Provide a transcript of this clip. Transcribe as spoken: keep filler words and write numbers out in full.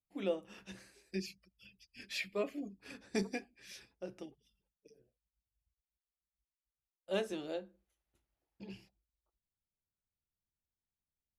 Oula, je suis pas je suis pas fou. Attends. Ouais, c'est vrai.